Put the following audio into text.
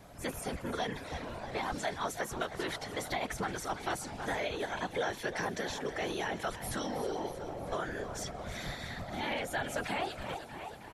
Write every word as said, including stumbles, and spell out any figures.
Sitzt hinten drin. Wir haben seinen Ausweis überprüft. Ist der Ex-Mann des Opfers. Da er ihre Abläufe kannte, schlug er hier einfach zu. Und... Hey, ist alles okay?